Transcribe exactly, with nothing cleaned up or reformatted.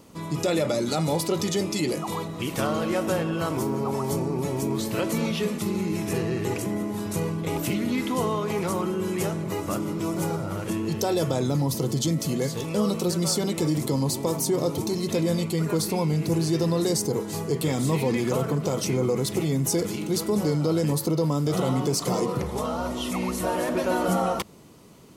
Italia bella, mostrati gentile. Italia bella, mostrati gentile, e i figli tuoi non li abbandonare. Italia bella, mostrati gentile è una trasmissione che dedica uno spazio a tutti gli italiani che in questo momento risiedono all'estero e che hanno voglia di raccontarci le loro esperienze rispondendo alle nostre domande tramite Skype.